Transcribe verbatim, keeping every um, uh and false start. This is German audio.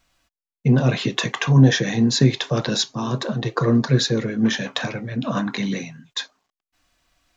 In architektonischer Hinsicht war das Bad an die Grundrisse römischer Thermen angelehnt.